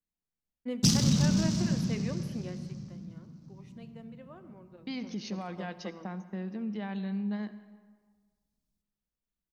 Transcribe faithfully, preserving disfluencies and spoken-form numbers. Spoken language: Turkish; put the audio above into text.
Hani sen iş arkadaşlarını seviyor musun gerçekten ya? Bu hoşuna giden biri var mı orada Bir kişi var konuşmadıktan gerçekten falan? sevdim. Diğerlerine